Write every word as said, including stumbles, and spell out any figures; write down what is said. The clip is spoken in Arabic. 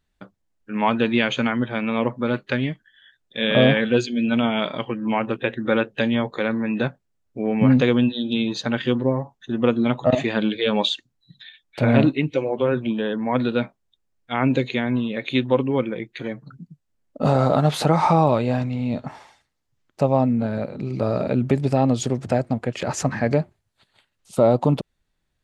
المعادلة دي عشان أعملها إن أنا أروح بلد تانية، آه اه. لازم إن أنا آخد المعادلة بتاعت البلد التانية وكلام من ده، مم. ومحتاجة مني سنة خبرة في البلد اللي أنا كنت اه. فيها اللي هي مصر. تمام. فهل أنت موضوع المعادلة ده عندك يعني أكيد برضو ولا إيه الكلام؟ آه انا بصراحة يعني طبعا آه، ال- البيت بتاعنا، الظروف بتاعتنا ما كانتش احسن حاجة. فكنت